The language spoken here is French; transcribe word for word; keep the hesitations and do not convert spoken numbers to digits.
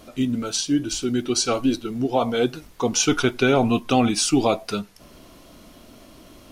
Ibn Mas'ud se met au service de Muhammed comme secrétaire notant les sourates.